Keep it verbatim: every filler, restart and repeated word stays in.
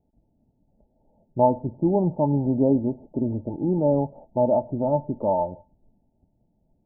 Nei it ferstjoeren fan myn gegevens krige ik in e-mail mei de aktivaasjekei.